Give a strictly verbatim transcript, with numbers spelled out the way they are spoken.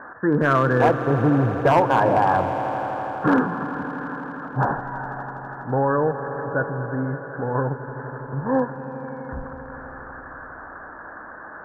See how it is. What disease don't I have? Moral. That's a disease. Moral.